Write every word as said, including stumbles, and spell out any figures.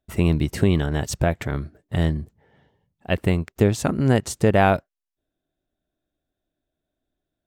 everything in between on that spectrum. And I think there's something that stood out